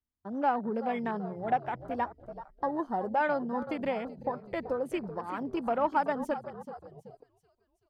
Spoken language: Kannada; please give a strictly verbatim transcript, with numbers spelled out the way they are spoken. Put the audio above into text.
ಹಂಗ ಹುಳುಗಳನ್ನ ನೋಡಕ್ ಆಗ್ತಿಲ್ಲ. ಅವು ಹರಿದಾಡೋದ್ ನೋಡ್ತಿದ್ರೆ ಹೊಟ್ಟೆ ತೊಳಸಿ ವಾಂತಿ ಬರೋ ಹಾಗ ಅನ್ಸುತ್ತೆ.